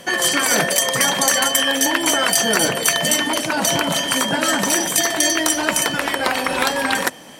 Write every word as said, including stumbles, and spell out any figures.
Der vergangenen Monate, die Mutterschaften, da sind sie in den Lastenrädern alle